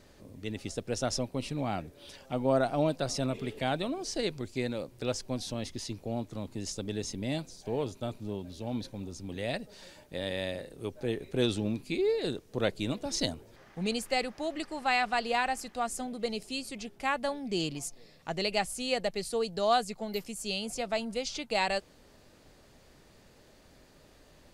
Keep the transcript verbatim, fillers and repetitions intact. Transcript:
o benefício da prestação continuada. Agora, onde está sendo aplicado, eu não sei, porque no, pelas condições que se encontram aqueles estabelecimentos, todos, tanto do, dos homens como das mulheres, é, eu pre, presumo que por aqui não está sendo. O Ministério Público vai avaliar a situação do benefício de cada um deles. A Delegacia da Pessoa Idosa e com Deficiência vai investigar a